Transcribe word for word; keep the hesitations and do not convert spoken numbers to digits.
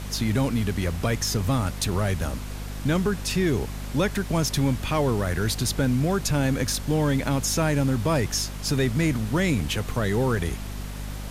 so you don't need to be a bike savant to ride them. Number two, Lectric wants to empower riders to spend more time exploring outside on their bikes, so they've made range a priority.